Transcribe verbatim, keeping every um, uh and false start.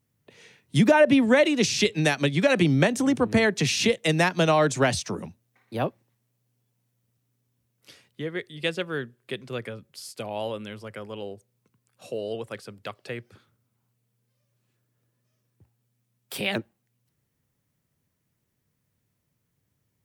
You got to be ready to shit in that. You got to be mentally prepared to shit in that Menards restroom. Yep. You ever, you guys ever get into like a stall and there's like a little hole with like some duct tape? Can't.